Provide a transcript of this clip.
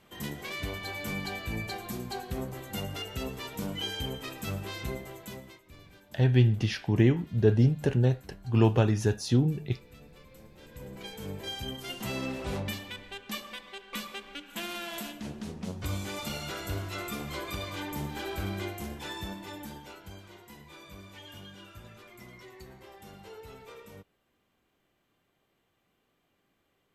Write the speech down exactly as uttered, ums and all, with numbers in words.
Ei vegn discurriu dad internet, globalisaziun e